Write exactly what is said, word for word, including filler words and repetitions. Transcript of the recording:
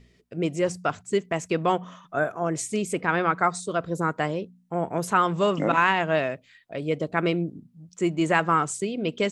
médias sportifs parce que, bon, euh, on le sait, c'est quand même encore sous-représenté. On, on s'en va ouais. vers... Euh, il y a de, quand même des avancées, mais qu'est-ce